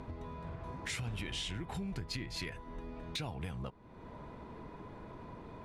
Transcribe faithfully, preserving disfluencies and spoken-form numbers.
穿越时空的界限，照亮了